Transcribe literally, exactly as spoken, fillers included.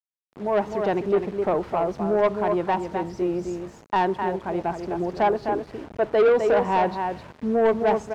more estrogenic lipid profiles, more cardiovascular disease, and more cardiovascular mortality. But they also had more breast